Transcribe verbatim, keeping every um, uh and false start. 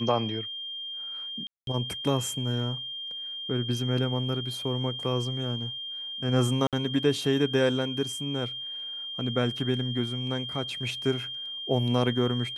Ondan diyorum. Mantıklı aslında ya. Böyle bizim elemanları bir sormak lazım yani. En azından hani bir de şeyi de değerlendirsinler. Hani belki benim gözümden kaçmıştır. Onlar görmüştür.